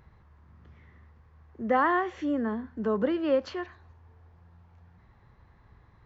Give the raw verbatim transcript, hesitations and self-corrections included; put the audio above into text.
Да афина добрый вечер